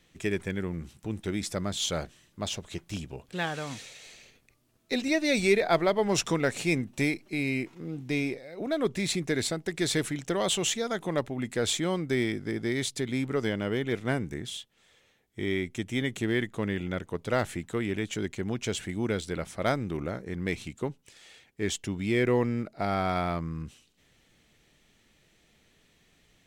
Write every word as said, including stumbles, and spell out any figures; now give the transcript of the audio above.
quiere tener un punto de vista más, uh, más objetivo. Claro. El día de ayer hablábamos con la gente eh, de una noticia interesante que se filtró asociada con la publicación de, de, de este libro de Anabel Hernández, eh, que tiene que ver con el narcotráfico y el hecho de que muchas figuras de la farándula en México estuvieron um,